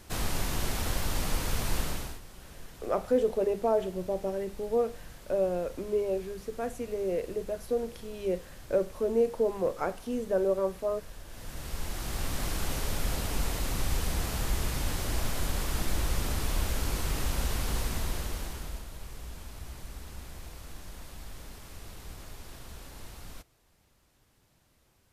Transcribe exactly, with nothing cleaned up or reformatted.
Après, je connais pas, je peux pas parler pour eux, euh, mais je sais pas si les, les personnes qui euh, prenaient comme acquises dans leur enfance